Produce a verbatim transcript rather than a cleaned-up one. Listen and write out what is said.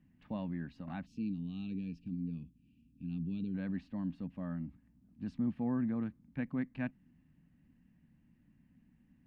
twelve years, so I've seen a lot of guys come and go, and I've weathered every storm so far, and just move forward, go to Pickwick, catch